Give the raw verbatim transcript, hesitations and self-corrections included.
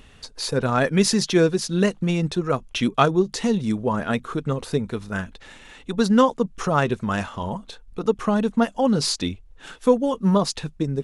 said I. "Missus Jervis, let me interrupt you. I will tell you why I could not think of that. It was not the pride of my heart, but the pride of my honesty. For what must have been the